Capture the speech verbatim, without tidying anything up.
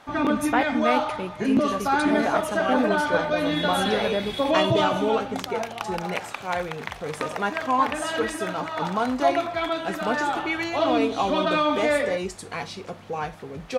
Im Zweiten Weltkrieg diente das Hotel als Erholungsheim. And they are more likely to get to the next hiring process. And I can't stress enough, a Monday, as much as it can be really annoying, are one of the best days to actually apply for a job.